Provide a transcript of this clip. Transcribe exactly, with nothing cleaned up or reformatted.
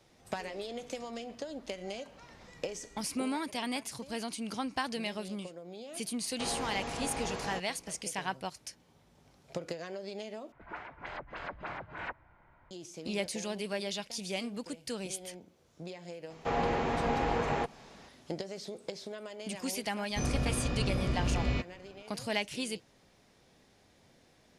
En ce moment, Internet représente une grande part de mes revenus. C'est une solution à la crise que je traverse parce que ça rapporte. Il y a toujours des voyageurs qui viennent, beaucoup de touristes. Du coup, c'est un moyen très facile de gagner de l'argent. Contre la crise et